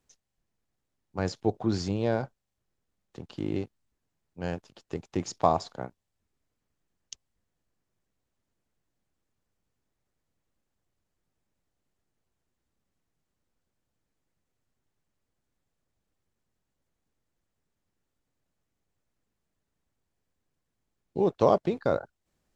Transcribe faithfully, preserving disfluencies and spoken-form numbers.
Mas, pô, cozinha tem que, né, tem que, tem que ter espaço, cara. Pô, top, hein, cara?